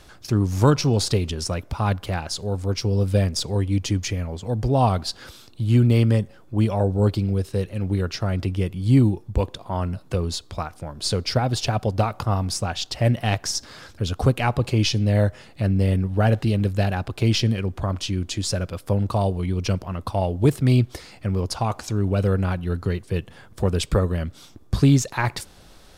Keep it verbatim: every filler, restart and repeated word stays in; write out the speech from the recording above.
through virtual stages like podcasts or virtual events or YouTube channels or blogs. You name it, we are working with it, and we are trying to get you booked on those platforms. So travis chappell dot com slash ten X. There's a quick application there, and then right at the end of that application, it'll prompt you to set up a phone call where you'll jump on a call with me, and we'll talk through whether or not you're a great fit for this program. Please act